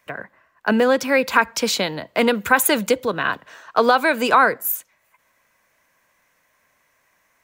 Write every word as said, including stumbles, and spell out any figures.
a military tactician, an impressive diplomat, a lover of the arts.